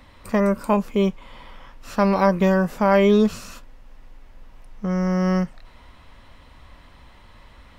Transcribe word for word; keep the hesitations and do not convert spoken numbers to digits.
can copy some other files. Mm.